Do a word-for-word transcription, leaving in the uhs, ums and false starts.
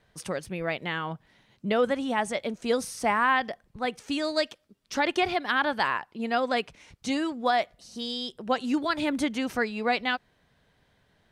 towards me right now. Know that he has it and feel sad. Like, feel like, try to get him out of that. You know, like, do what he, what you want him to do for you right now.